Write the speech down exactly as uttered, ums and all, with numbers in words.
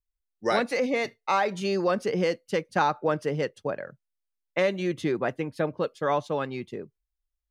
Right. Once it hit I G, once it hit TikTok, once it hit Twitter and YouTube. I think some clips are also on YouTube.